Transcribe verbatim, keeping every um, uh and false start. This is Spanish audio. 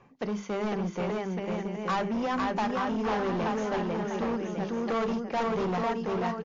precedentes habían partido de la exactitud histórica de la